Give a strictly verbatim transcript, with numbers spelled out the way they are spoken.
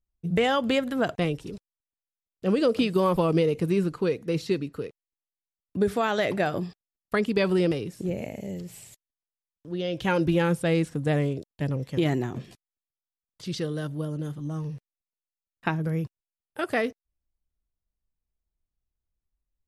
Belle Biv DeVoe. Thank you. And we're going to keep going for a minute because these are quick. They should be quick. Before I let go. Frankie Beverly and Maze. Yes. We ain't counting Beyonce's because that ain't, that don't count. Yeah, no. She should have left well enough alone. I agree. Okay.